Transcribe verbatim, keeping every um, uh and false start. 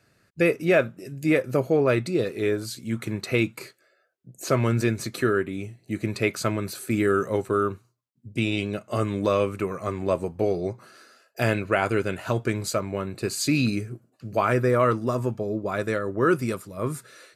They, yeah, the the whole idea is you can take someone's insecurity, you can take someone's fear over being unloved or unlovable, and rather than helping someone to see why they are lovable, why they are worthy of love,